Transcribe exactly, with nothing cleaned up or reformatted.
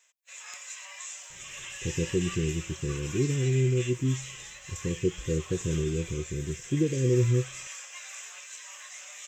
تشکر میکنم که شنونده برنامه ما بودید. از طرف پادکست عملیات آسانده خوب برنامه هست